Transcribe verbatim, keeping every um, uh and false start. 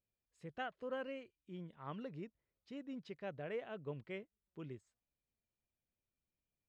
ᱥᱮᱛᱟᱜ ᱛᱚᱨᱟ ᱨᱮ ᱤᱧ ᱟᱢ ᱞᱟᱹᱜᱤᱫ ᱪᱮᱫ ᱤᱧ ᱪᱮᱠᱟ ᱫᱟᱲᱮᱭᱟᱜᱼᱟ ᱜᱚᱢᱠᱮ ? (ᱯᱩᱞᱤᱥ)